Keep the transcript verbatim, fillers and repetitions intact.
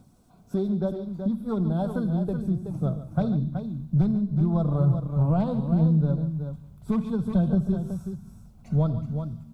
saying that if your nasal index is uh, high, then your uh, rank in the social status is one.